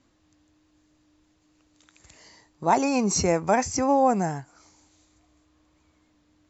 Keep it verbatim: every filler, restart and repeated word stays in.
валенсия барселона